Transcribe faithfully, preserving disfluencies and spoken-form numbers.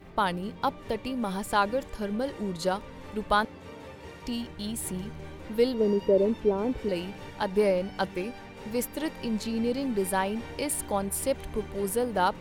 पानी अपतटीय महासागर थर्मल ऊर्जा रूपांतरण ਟੀ ਈ ਸੀ ਵਿਲਵਨੀਕਰਨ ਪਲਾਂਟ ਲਈ ਅਧਿਐਨ ਅਤੇ ਵਿਸਤ੍ਰਿਤ ਇੰਜੀਨੀਅਰਿੰਗ ਡਿਜ਼ਾਈਨ ਇਸ ਕਨਸੈਪਟ ਪ੍ਰਪੋਜ਼ਲ ਦਾ